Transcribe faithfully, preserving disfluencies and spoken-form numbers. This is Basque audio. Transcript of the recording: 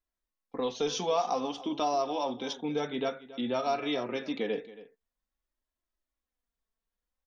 Prozesua adostuta dago hauteskundeak iragarri aurretik ere.